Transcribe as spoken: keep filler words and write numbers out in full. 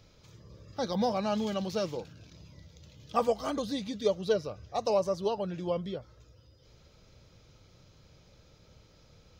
Hai kama kana nue na musetho. Avocado si kitu ya kusesa. Hata wazazi wako niliwaambia.